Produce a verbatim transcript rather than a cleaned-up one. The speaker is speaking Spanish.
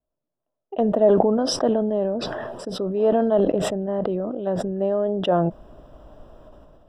Entre algunos teloneros se subieron al escenario las Neon Young.